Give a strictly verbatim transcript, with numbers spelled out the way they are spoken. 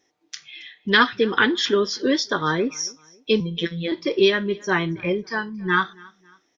Nach dem Anschluss Österreichs emigrierte er mit seinen Eltern nach